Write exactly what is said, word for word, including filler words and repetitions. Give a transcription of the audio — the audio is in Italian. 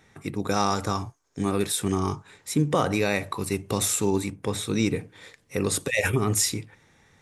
educata, una persona simpatica, ecco, se posso, se posso dire, e lo spero, anzi.